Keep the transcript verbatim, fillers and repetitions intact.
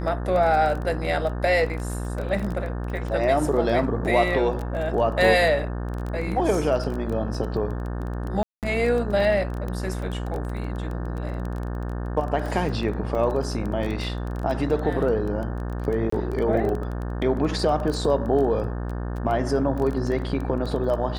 matou a Daniela Pérez, você lembra? Que ele lembro, lembro, o ator, é. o ator. É, é isso. Morreu já, se não me engano, esse ator. Morreu, né? Eu não sei se foi de Covid, não me lembro. Um ataque cardíaco, foi algo assim, mas a vida cobrou é. ele, né? Foi, eu, foi? eu busco ser uma pessoa boa, mas eu não vou dizer que quando eu soube da morte